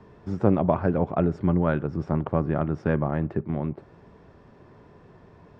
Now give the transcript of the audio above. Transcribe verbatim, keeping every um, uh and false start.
Das ist dann aber halt auch alles manuell. Das ist dann quasi alles selber eintippen und